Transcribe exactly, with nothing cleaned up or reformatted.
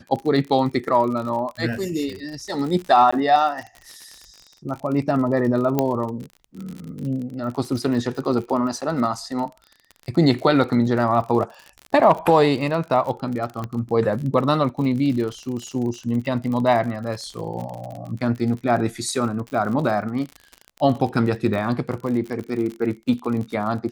oppure i ponti crollano, e eh, quindi sì. siamo in Italia, la qualità magari del lavoro, nella costruzione di certe cose può non essere al massimo, e quindi è quello che mi generava la paura. Però poi in realtà ho cambiato anche un po' idea, guardando alcuni video su, su, sugli impianti moderni adesso, impianti nucleari di fissione nucleare moderni, ho un po' cambiato idea, anche per quelli per, per, i, per i piccoli impianti,